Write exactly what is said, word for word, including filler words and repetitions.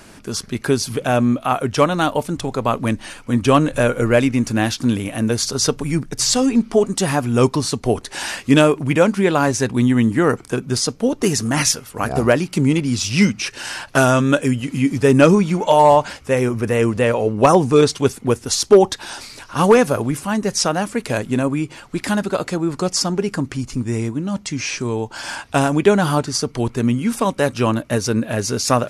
this because um, uh, John and I often talk about when when John uh, rallied internationally, and this uh, support. You, it's so important to have local support. You know, we don't realize that when you're in Europe, the, the support there is massive, right? Yeah. The rally community is huge. Um, you, you, they know who you are. They they they are well versed with with the sport. However, we find that South Africa, you know, we, we kind of go, okay, we've got somebody competing there. We're not too sure. Uh, we don't know how to support them. And you felt that, John, as an as a South